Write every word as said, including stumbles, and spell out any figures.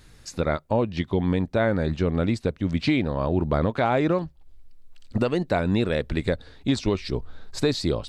Oggi Commentana è il giornalista più vicino a Urbano Cairo. Da vent'anni replica il suo show. Stessi ospiti.